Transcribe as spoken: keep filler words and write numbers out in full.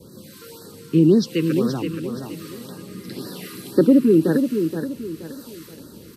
en este programa. Te puedo preguntar,